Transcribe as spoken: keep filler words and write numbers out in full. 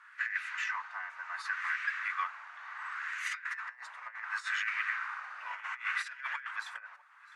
Maybe for a short time, then I said, my man, you got thirty days to make a decision with you. So I went with